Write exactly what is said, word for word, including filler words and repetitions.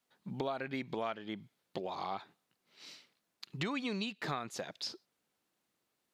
Blah-diddy, blah-diddy, blah. Do a unique concept.